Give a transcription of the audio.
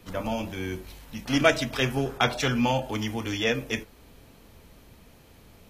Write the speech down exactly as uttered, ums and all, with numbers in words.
évidemment de, du climat qui prévaut actuellement au niveau de Yem. Et